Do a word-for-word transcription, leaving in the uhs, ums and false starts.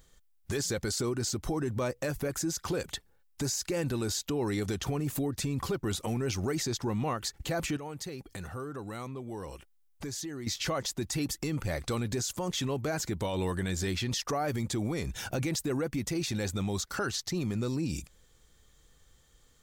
This episode is supported by F X's Clipped, the scandalous story of the twenty fourteen Clippers owner's racist remarks captured on tape and heard around the world. The series charts the tape's impact on a dysfunctional basketball organization striving to win against their reputation as the most cursed team in the league.